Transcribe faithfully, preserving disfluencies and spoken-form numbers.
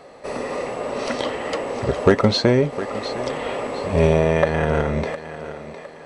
the frequency, and